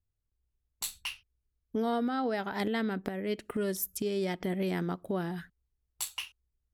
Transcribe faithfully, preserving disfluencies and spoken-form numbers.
Ngo ma oweko alama pa red cross tye i yataria makwar?